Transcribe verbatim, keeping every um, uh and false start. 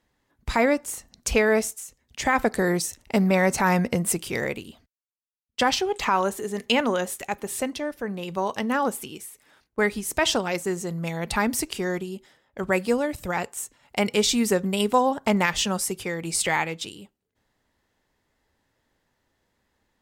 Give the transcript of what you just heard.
Pirates, terrorists, traffickers, and maritime insecurity. Joshua Tallis is an analyst at the Center for Naval Analyses, where he specializes in maritime security, irregular threats, and issues of naval and national security strategy.